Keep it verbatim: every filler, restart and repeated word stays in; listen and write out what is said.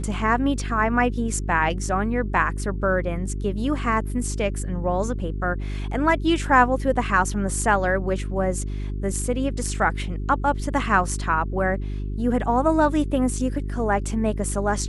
to have me tie my piece bags on your backs or burdens, give you hats and sticks and rolls of paper, and let you travel through the house from the cellar, which was the city of destruction, up up to the housetop, where you had all the lovely things you could collect to make a celestial